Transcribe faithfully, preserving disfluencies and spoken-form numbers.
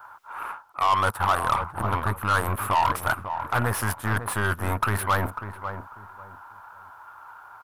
Um, that's higher, in particular in France then. And this is due to the increased rain.